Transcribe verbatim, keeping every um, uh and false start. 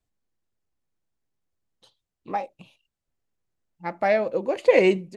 Mas, rapaz, eu, eu gostei.